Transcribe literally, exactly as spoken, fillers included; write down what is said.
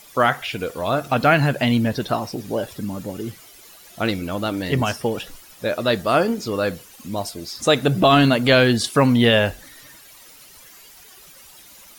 fractured it, right? I don't have any metatarsals left in my body. I don't even know what that means. In my foot. They're, are they bones or are they muscles? It's like the bone that goes from your